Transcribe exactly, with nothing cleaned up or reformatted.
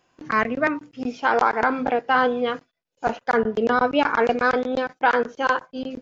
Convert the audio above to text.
Arriben fins a la Gran Bretanya, Escandinàvia, Alemanya, França i